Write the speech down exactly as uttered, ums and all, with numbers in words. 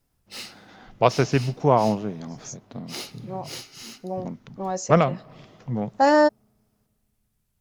Bon, ça s'est beaucoup arrangé, en fait, hein. Bon, bon, ouais, c'est Voilà. clair. Bon. Euh,